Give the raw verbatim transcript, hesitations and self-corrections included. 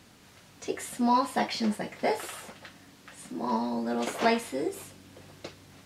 Take small sections like this, small little slices,